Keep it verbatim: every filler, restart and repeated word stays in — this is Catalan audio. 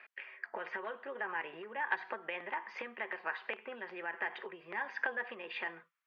Qualsevol programari lliure es pot vendre sempre que es respectin les llibertats originals que el defineixen.